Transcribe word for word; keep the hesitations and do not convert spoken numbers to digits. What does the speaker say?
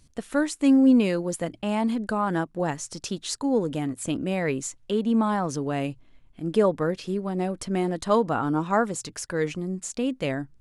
The first thing we knew was that Anne had gone up west to teach school again at Saint Mary's, eighty miles away, and Gilbert, he went out to Manitoba on a harvest excursion and stayed there.